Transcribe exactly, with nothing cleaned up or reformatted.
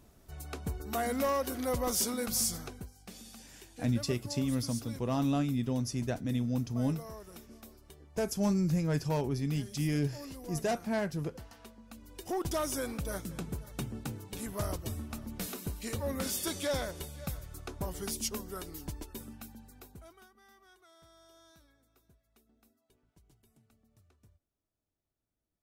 My Lord never sleeps. And you take a team or something, but online you don't see that many one-to-one. That's one thing I thought was unique. Do you, is that part of it? Who doesn't give up? He always takes care of his children.